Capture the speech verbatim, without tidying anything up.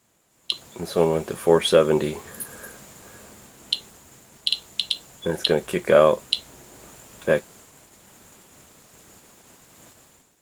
This one went to four seventy. And it's going to kick out back